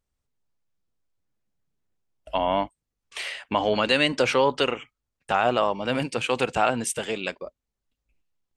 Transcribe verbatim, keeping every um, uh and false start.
اه، ما هو ما دام انت شاطر، تعالى اه ما دام انت شاطر تعالى نستغلك بقى.